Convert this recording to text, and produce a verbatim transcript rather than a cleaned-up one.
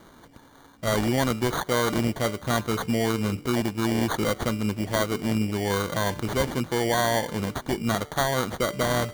Uh, you want to discard any type of compost more than three degrees, so that's something if you have it in your uh, possession for a while and it's getting out of tolerance that bad,